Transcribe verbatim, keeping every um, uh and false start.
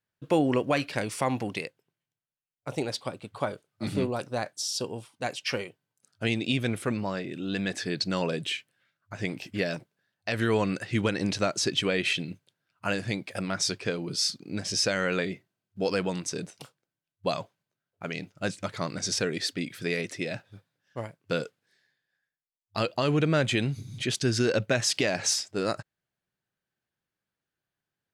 the ball at Waco fumbled it. I think that's quite a good quote. I mm-hmm. feel like that's sort of, that's true. I mean, even from my limited knowledge, I think, yeah, everyone who went into that situation, I don't think a massacre was necessarily what they wanted. Well, I mean, I, I can't necessarily speak for the A T F. Right. But I, I would imagine, just as a, a best guess, that, that